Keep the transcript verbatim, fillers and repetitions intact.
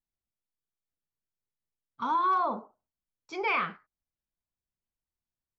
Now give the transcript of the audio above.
哦，真的呀？